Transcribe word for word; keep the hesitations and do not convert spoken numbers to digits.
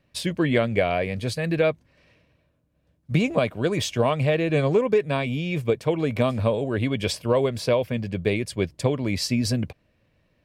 super young guy, and just ended up being like really strong-headed and a little bit naive, but totally gung-ho, where he would just throw himself into debates with totally seasoned